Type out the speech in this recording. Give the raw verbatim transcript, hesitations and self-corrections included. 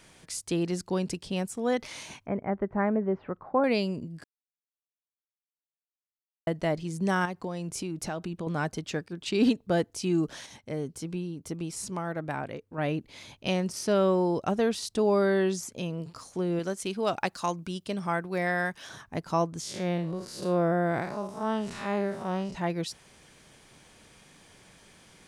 State is going to cancel it. And at the time of this recording, that he's not going to tell people not to trick or treat, but to uh, to be to be smart about it, right? And so other stores include, let's see, who else? I called Beacon Hardware, I called the store, Tiger.